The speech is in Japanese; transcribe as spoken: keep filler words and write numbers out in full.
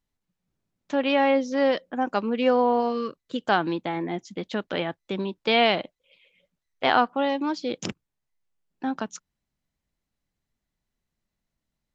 とりあえず、なんか無料期間みたいなやつでちょっとやってみて、で、あ、これもし、なんかつ